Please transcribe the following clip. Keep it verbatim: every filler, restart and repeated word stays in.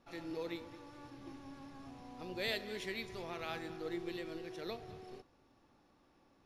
इंदौरी। हम गए अजमेर शरीफ तो वहाँ राहत इंदौरी मिले, मैंने कहा चलो